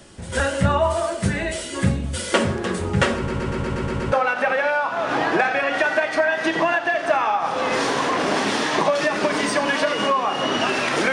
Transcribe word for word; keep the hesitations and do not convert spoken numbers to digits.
The Lord with me. Dans l'intérieur, l'American Tech Challenge qui prend la tête. Première position déjà pour